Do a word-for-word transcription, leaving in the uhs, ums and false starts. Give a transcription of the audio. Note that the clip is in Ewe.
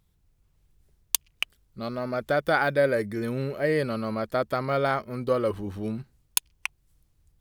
Nɔnɔmetata aɖe le gli ŋu eye nɔnɔmetata me la, ŋdɔ le ŋuŋum.